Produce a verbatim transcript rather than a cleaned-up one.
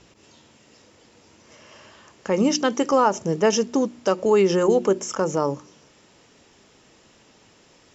конечно ты классный даже тут такой же опыт сказал